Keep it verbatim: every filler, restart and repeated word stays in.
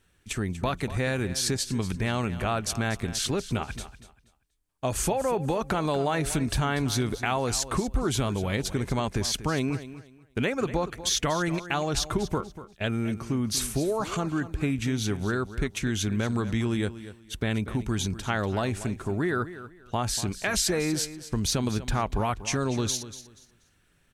featuring Buckethead and System of a Down and Godsmack and Slipknot. A photo book on the life and times of Alice Cooper is on the way. It's going to come out this spring. The name of the book, Starring Alice Cooper, and it includes four hundred pages of rare pictures and memorabilia spanning Cooper's entire life and career, plus some essays from some of the top rock journalists.